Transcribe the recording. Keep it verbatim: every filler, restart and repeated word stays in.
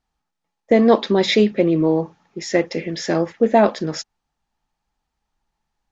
"They're not my sheep anymore," he said to himself without nostalgia.